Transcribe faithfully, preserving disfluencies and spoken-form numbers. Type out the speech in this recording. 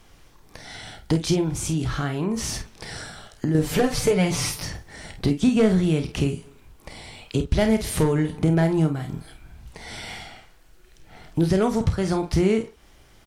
de Jim C. Hines, Le fleuve céleste de Guy Gabriel Kay et Planetfall d'Emma Newman. Nous allons vous présenter